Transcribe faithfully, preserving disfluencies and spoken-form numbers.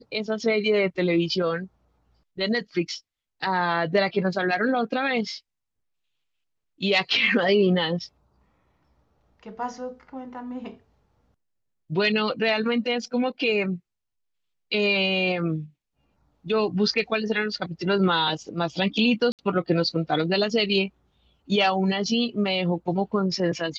esa serie de televisión de Netflix, ah, de la que nos hablaron la otra vez, y a que no adivinas. ¿Qué pasó? Cuéntame. Bueno, realmente es como que eh, yo busqué cuáles eran los capítulos más, más tranquilitos por lo que nos contaron de la serie y aún así me dejó como con sensación